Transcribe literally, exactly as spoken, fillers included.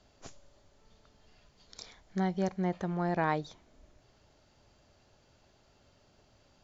наверно это мой рай